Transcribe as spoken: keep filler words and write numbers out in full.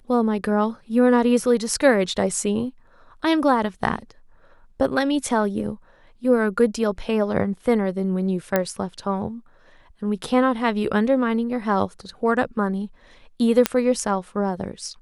Well, my girl, you are not easily discouraged, I see. I am glad of that. But let me tell you, you are a good deal paler and thinner than when you first left home, and we cannot have you undermining your health to hoard up money, either for yourself or others.